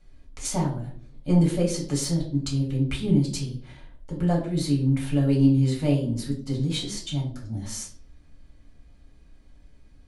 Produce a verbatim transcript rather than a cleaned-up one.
This hour, in the face of the certainty of impunity, the blood resumed flowing in his veins with delicious gentleness.